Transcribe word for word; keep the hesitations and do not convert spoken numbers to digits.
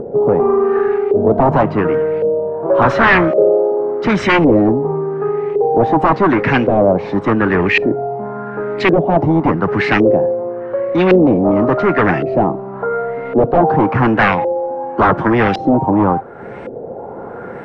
会，我都在这里。好像这些年，我是在这里看到了时间的流逝。这个话题一点都不伤感，因为每年的这个晚上，我都可以看到老朋友、新朋友